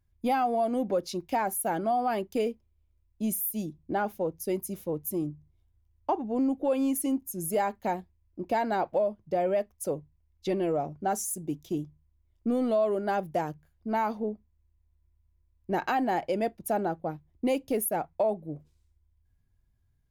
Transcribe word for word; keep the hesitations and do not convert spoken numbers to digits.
ya nwụọ n'ụbọchị nke asaa n'ọnwa nke isii n'afọ twenty fourteen. Ọ bụbu nnukwu onye isi ntụziaka nke a na-akpọ Director General n'asụsụ Bekee n'ụlọ ọrụ NAFDAC na-ahụ na a na-emepụta nakwa na-ekesa ọgwụ